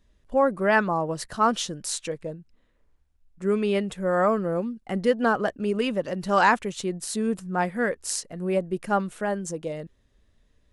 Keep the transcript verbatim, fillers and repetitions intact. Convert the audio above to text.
Poor Grandma was conscience-stricken, drew me into her own room, and did not let me leave it until after she had soothed my hurts and we had become friends again.